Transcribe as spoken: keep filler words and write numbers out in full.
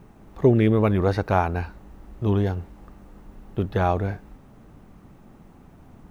พรุ่งนี้เป็นวันหยุดราชการนะดูหรือยังหยุดยาวด้วย